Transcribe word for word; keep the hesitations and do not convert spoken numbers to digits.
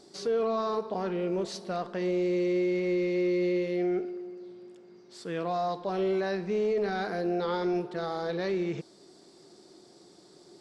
الصراط المستقيم صراط الذين أنعمت عليهم